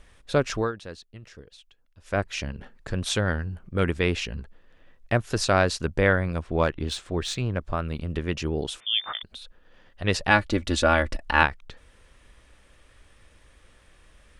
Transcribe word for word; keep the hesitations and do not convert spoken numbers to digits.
Such words as interest, affection, concern, motivation emphasize the bearing of what is foreseen upon the individual's feelings and his active desire to act.